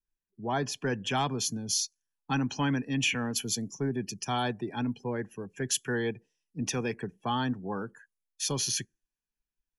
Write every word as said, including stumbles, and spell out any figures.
widespread joblessness, unemployment insurance was included to tide the unemployed for a fixed period until they could find work. Social Security